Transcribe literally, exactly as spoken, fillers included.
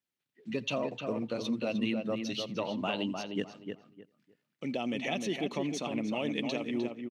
getaucht und das Unternehmen wird sich nochmal inspirieren. Und damit herzlich willkommen zu einem neuen Interview